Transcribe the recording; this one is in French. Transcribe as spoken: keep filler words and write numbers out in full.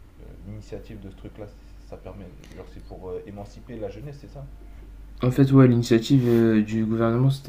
l'initiative de ce truc-là, ça permet, genre c'est pour euh, émanciper la jeunesse, c'est ça? En fait, ouais, l'initiative euh, du gouvernement, c'était